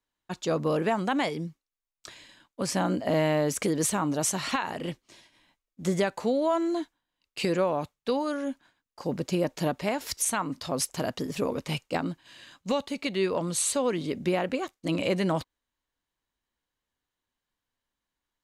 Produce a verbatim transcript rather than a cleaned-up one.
att jag bör vända mig. Och sen eh, skriver Sandra så här. Diakon, kurator, K B T-terapeut, samtalsterapi, frågetecken. Vad tycker du om sorgbearbetning? Är det något